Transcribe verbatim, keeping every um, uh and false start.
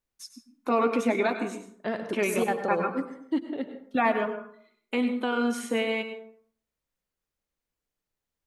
todo lo que sea gratis, Ah, tú que sí venga a todo. pago. Claro. Entonces,